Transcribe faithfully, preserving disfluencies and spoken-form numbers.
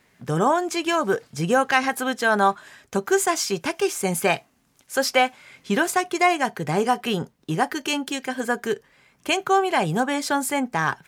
ドローン事業部事業開発部長の徳指武先生、そして弘前大学大学院医学研究科附属健康未来イノベーションセンター